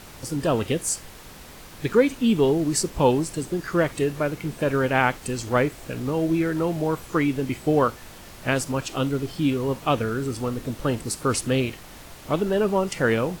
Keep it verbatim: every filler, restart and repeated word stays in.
some delegates. The great evil, we supposed, has been corrected by the Confederate Act is rife, and though we are no more free than before, as much under the heel of others as when the complaint was first made, are the men of Ontario,